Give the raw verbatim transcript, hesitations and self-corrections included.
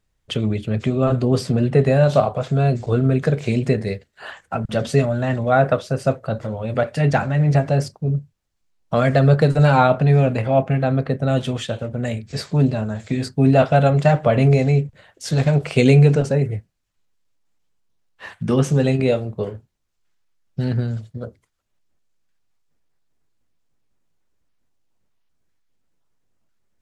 बच्चों के बीच में, क्योंकि वहाँ दोस्त मिलते थे ना तो आपस में घुल मिलकर खेलते थे। अब जब से ऑनलाइन हुआ है तब से सब खत्म हो गया, बच्चा जाना ही नहीं चाहता स्कूल। हमारे टाइम में कितना, आपने भी देखा अपने टाइम में कितना जोश रहता था, नहीं स्कूल जाना है, क्योंकि स्कूल जाकर हम चाहे पढ़ेंगे नहीं, स्कूल जाकर हम खेलेंगे तो सही है, दोस्त मिलेंगे हमको। हम्म हम्म।